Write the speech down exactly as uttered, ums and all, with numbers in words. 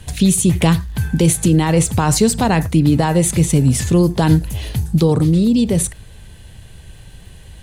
física, destinar espacios para actividades que se disfrutan, dormir y descansar.